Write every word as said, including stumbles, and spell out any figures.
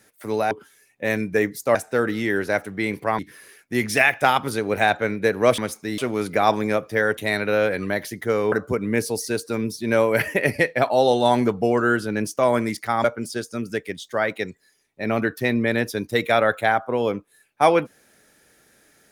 for the last, and they start thirty years after being promised. The exact opposite would happen, that Russia was gobbling up Terra Canada and Mexico, started putting missile systems, you know, all along the borders and installing these combat weapon systems that could strike in, in under ten minutes and take out our capital. And how would